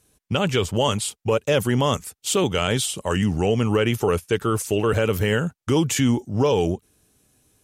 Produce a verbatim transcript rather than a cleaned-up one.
Not just once, but every month. So guys, are you Roman ready for a thicker, fuller head of hair? Go to Ro